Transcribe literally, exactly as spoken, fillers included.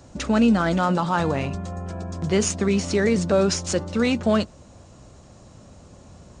twenty-nine on the highway. This three series boasts a three point